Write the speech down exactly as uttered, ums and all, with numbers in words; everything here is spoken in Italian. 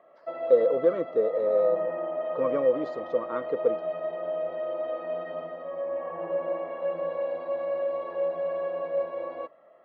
Eh, ovviamente, eh, come abbiamo visto, insomma, anche per il